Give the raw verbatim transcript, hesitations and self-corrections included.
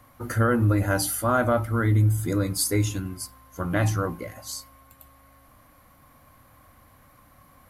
It currently has five operating filling stations for natural gas.